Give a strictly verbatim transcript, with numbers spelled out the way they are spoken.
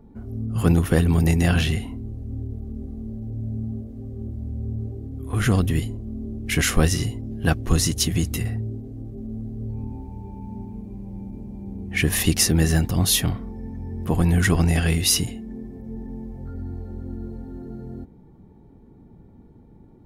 renouvelle mon énergie. Aujourd'hui, je choisis la positivité. Je fixe mes intentions pour une journée réussie.